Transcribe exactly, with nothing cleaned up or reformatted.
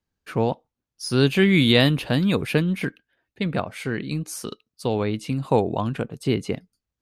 说子之预言诚有深志，并表示因此作为今后王者的借鉴。